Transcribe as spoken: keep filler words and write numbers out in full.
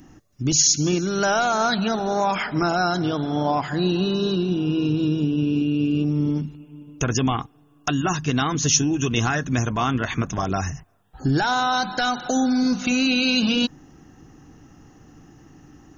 बिस्मिल्लाहिर्रहमानिर्रहीम। तर्जमा, अल्लाह के नाम से शुरू जो निहायत मेहरबान रहमत वाला है। ला तक़ुम फीही,